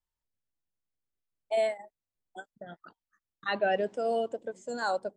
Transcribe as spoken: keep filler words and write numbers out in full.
É, não. Agora eu tô, tô profissional, tô